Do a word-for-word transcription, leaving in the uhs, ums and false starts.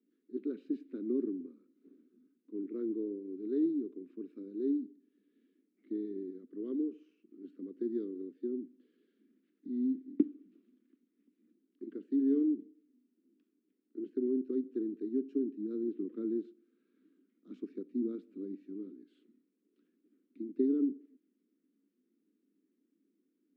Es la sexta norma con rango de ley o con fuerza de ley que aprobamos en esta materia de ordenación, y en Castilla y León en este momento hay treinta y ocho entidades locales asociativas tradicionales que integran